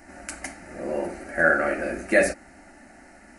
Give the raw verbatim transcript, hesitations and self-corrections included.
A little paranoid, I guess.